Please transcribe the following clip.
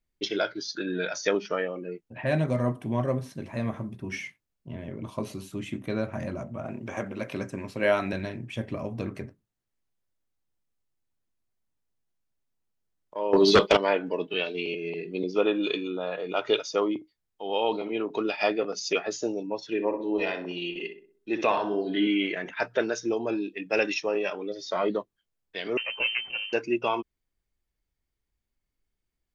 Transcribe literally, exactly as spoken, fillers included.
مش الاكل الس- الاسيوي شويه ولا ايه؟ الحقيقة أنا جربته مرة بس الحقيقة ما حبيتهوش. يعني بالأخص السوشي وكده الحقيقة لا بقى، يعني بحب الأكلات المصرية عندنا يعني بشكل أفضل وكده. اه بالظبط، انا معاك برضو يعني. بالنسبه لي ال- ال- الاكل الاسيوي هو اه جميل وكل حاجه، بس بحس ان المصري برضو يعني ليه طعمه وليه يعني. حتى الناس اللي هم ال- البلدي شويه او الناس الصعايده بيعملوا ذات ليه طعم.